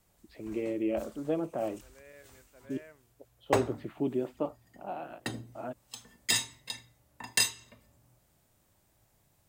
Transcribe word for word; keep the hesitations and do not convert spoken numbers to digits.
سنجاريا زي ما انت عايز. سلام يا سلام. شوربه سي فود يا اسطى. آه. آه.